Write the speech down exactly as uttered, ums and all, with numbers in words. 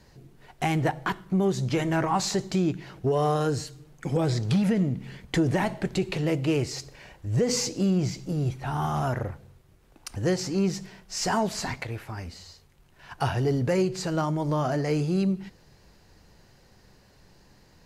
And the utmost generosity was, was given to that particular guest. This is ithar. This is self-sacrifice. Ahlul Bayt, salamullah alayhim,